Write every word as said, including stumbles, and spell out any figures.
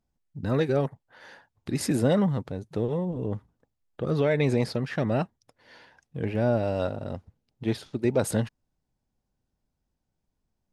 Não, legal. Precisando, rapaz. Tô, tô às ordens, hein? Só me chamar. Eu já, já estudei bastante.